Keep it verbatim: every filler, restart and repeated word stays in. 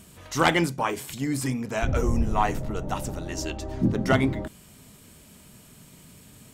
Dragons, by fusing their own lifeblood, that of a lizard, the dragon can